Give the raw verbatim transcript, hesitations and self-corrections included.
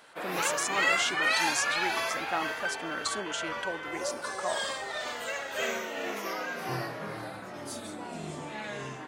From Missus Saunders, she went to Missus Reeves and found a customer as soon as she had told the reason for call.